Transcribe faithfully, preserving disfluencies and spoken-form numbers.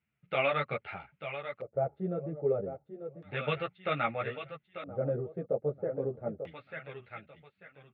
ତଳର କଥା ତଳର କଥା ପ୍ରାଚୀ ନଦୀ କୂଳରେ ଦେବଦତ୍ତ ନାମରେ ଜଣେ ଋଷି ତପସ୍ୟା କରୁଥାନ୍ତି ତପସ୍ୟା କରୁଥାନ୍ତି